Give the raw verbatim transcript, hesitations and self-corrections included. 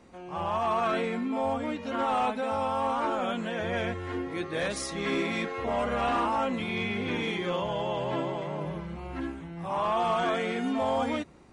Aj moj Dragane, gde si poranio? Aj moj